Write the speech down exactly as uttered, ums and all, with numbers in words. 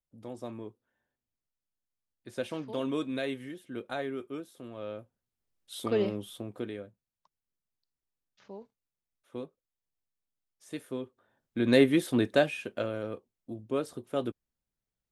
dans un mot. Et sachant que dans le Faux. mot naevus, le A et le E sont, euh, Collé. sont, sont collés, ouais. Faux. Faux? C'est faux. Le naevus sont des taches euh, ou bosses recouvertes de